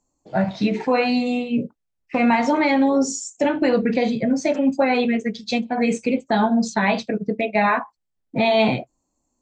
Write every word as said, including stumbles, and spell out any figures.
Aqui foi, foi mais ou menos tranquilo, porque a gente, eu não sei como foi aí, mas aqui tinha que fazer inscrição no site para você pegar.